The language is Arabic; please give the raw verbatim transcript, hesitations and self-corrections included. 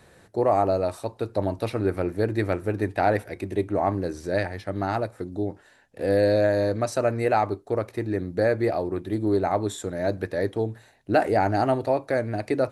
كرة على خط ال تمنتاشر لفالفيردي. فالفيردي انت عارف اكيد رجله عاملة ازاي، هيشمعها لك في الجون. آه مثلا يلعب الكرة كتير لمبابي او رودريجو، يلعبوا الثنائيات بتاعتهم. لا يعني انا متوقع ان اكيد